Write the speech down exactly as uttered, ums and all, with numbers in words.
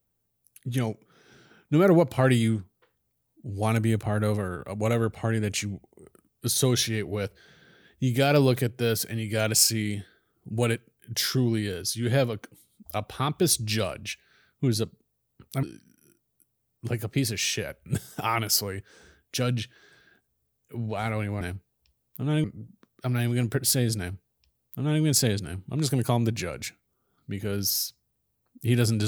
you know, no matter what party you want to be a part of or whatever party that you associate with, you got to look at this and you got to see what it truly is. You have a, a pompous judge who's a, like a piece of shit, honestly. Judge, I don't even want to name. I'm not even, I'm not even going to say his name. I'm not even going to say his name. I'm just going to call him the judge because he doesn't